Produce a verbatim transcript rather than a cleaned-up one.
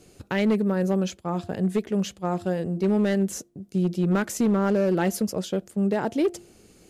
eine gemeinsame Sprache, Entwicklungssprache, in dem Moment die, die maximale Leistungsausschöpfung der Athlet.